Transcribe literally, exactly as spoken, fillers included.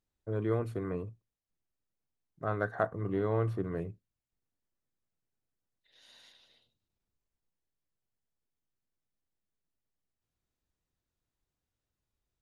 مليون في المية. عندك حق مليون في المية.